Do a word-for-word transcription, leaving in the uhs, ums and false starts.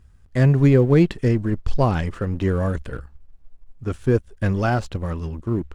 And we await a reply from dear Arthur, the fifth and last of our little group.